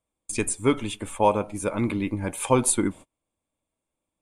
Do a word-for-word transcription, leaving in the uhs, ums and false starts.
ist jetzt wirklich gefordert, diese Angelegenheit voll zu überprüfen.